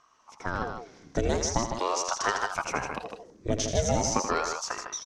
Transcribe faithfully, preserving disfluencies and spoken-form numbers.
The next step is to take it for training, which is also very safe.